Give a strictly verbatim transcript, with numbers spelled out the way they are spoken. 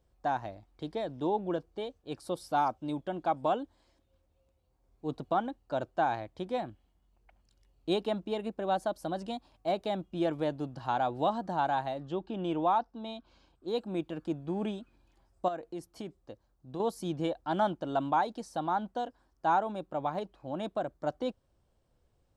है। ठीक है, दो गुणित्ते एक सौ सात न्यूटन का बल उत्पन्न करता है। ठीक है, एक एम्पियर की परिभाषा आप समझ गए। एक एम्पियर वैद्युत धारा वह धारा है जो कि निर्वात में एक मीटर की दूरी पर स्थित दो सीधे अनंत लंबाई के समांतर तारों में प्रवाहित होने पर प्रत्येक